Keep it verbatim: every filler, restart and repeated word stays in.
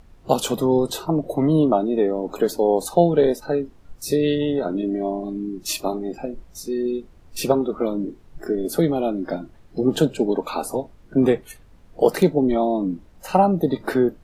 아, 저도 참 고민이 많이 돼요. 그래서 서울에 살지 아니면 지방에 살지, 지방도 그런 그 소위 말하는 그러니까 농촌 쪽으로 가서, 근데 어떻게 보면 사람들이 그